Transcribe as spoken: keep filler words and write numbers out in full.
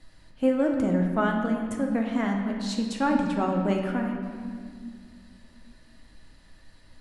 He looked at her fondly and took her hand, which she tried to draw away, crying.